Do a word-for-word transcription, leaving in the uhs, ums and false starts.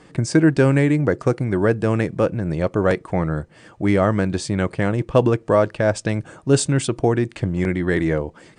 Consider donating by clicking the red donate button in the upper right corner. We are Mendocino County Public Broadcasting, listener-supported community radio.